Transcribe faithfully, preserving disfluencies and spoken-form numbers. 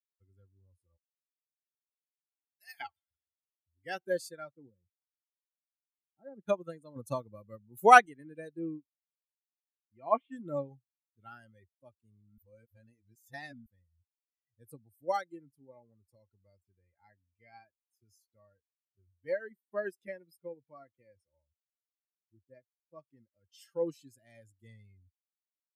because every once in a while. Now, we got that shit out the way. I got a couple things I want to talk about, but before I get into that, dude, y'all should know that I am a fucking Sam fan. And so before I get into what I want to talk about today, I got to start the very first Cannabis Cola podcast off with that fucking atrocious ass game